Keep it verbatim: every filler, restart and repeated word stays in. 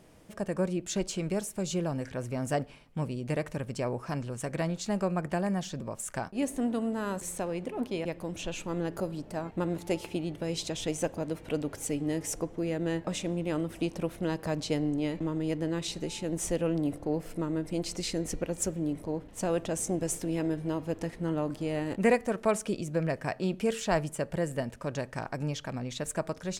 w kategorii Przedsiębiorstwo Zielonych Rozwiązań, mówi dyrektor Wydziału Handlu Zagranicznego Magdalena Szydłowska. Jestem dumna z całej drogi, jaką przeszła Mlekowita. Mamy w tej chwili dwadzieścia sześć zakładów produkcyjnych, skupujemy osiem milionów litrów mleka dziennie, mamy jedenaście tysięcy rolników, mamy pięć tysięcy pracowników. Cały czas inwestujemy w nowe technologie. Dyrektor Polskiej Izby Mleka i pierwsza wiceprezydent Cogeca Agnieszka Maliszewska podkreśla,